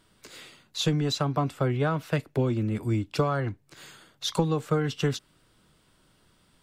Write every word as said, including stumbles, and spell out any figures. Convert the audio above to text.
Svømmersamband Føroya fikk bøyene i jar. Skole og førester